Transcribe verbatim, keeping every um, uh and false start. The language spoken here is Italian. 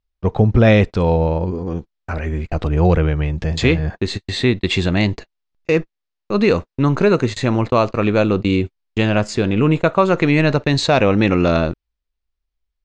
completo, avrei dedicato le ore ovviamente. Sì, eh. sì, sì, sì, decisamente. E oddio, non credo che ci sia molto altro a livello di generazioni. L'unica cosa che mi viene da pensare, o almeno la,